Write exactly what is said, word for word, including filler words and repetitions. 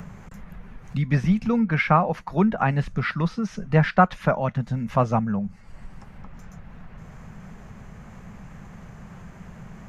Die Besiedlung geschah aufgrund eines Beschlusses der Stadtverordnetenversammlung.